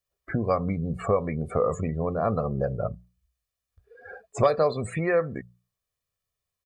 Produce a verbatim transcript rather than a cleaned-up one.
pyramidenförmigen Veröffentlichungen in anderen Ländern. zweitausendvier